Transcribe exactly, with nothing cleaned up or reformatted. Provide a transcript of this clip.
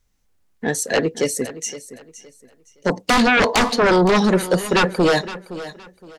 أسألك يا ستي. طب إيه هو أطول نهر في أفريقيا؟